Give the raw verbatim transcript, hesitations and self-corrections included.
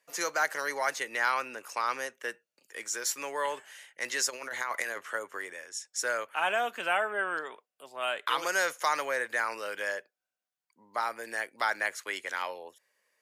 to go back and rewatch it now in the climate that exists in the world, and just wonder how inappropriate it is. So I know, because I remember like I'm was, gonna find a way to download it by the next by next week, and I will